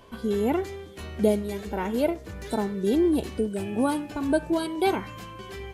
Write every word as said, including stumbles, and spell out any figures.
Akhir. Dan yang terakhir, trombin yaitu gangguan pembekuan darah.